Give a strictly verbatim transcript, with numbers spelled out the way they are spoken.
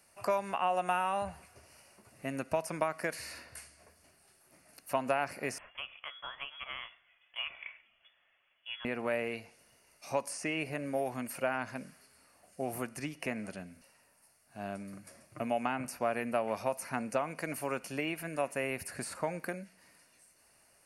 Welkom allemaal in de Pottenbakker. Vandaag is wanneer wij God zegen mogen vragen over drie kinderen. Um, een moment waarin dat we God gaan danken voor het leven dat Hij heeft geschonken.